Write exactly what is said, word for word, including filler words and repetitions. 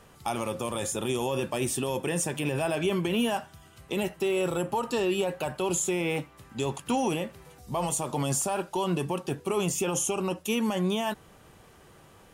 Álvaro Torres, Río Voz de País Lobo Prensa, quien les da la bienvenida en este reporte de día catorce de octubre. Vamos a comenzar con Deportes Provincial Osorno, que mañana